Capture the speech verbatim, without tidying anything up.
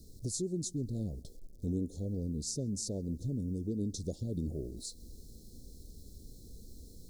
The servants went out, and when Connell and his sons saw them coming, they went into the hiding holes.